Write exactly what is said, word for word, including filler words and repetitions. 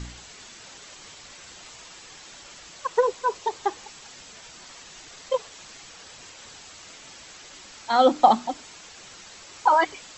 เอาเหรอทำไม